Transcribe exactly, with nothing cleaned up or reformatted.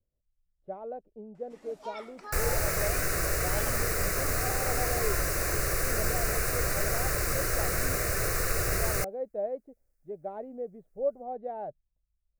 चालक इंजन के चालू लगैत अछि जे गाड़ी में विस्फोट भ जायत।